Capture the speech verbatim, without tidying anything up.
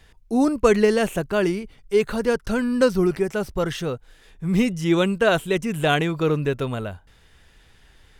ऊन पडलेल्या सकाळी एखाद्या थंड झुळकेचा स्पर्श मी जिवंत असल्याची जाणीव करून देतो मला.